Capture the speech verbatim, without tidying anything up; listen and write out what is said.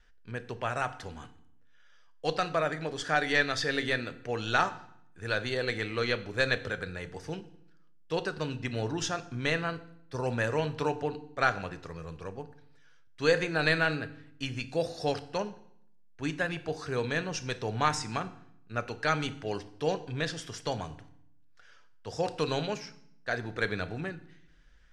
με το παράπτωμα. Όταν παραδείγματος χάρη ένας έλεγε πολλά, δηλαδή έλεγε λόγια που δεν έπρεπε να υποθούν, τότε τον τιμωρούσαν με έναν τρομερόν τρόπο, πράγματι τρομερόν τρόπο, του έδιναν έναν ειδικό χόρτον που ήταν υποχρεωμένος με το μάσιμα να το κάνει πολτό μέσα στο στόμα του. Το χόρτον όμως, κάτι που πρέπει να πούμε,